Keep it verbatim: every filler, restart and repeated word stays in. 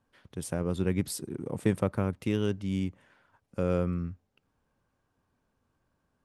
Deshalb, also da gibt es auf jeden Fall Charaktere, die ähm,